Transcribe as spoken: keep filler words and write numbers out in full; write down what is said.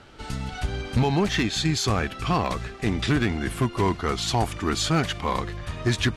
Momochi Seaside Park, including the Fukuoka Soft Research Park, is Japan's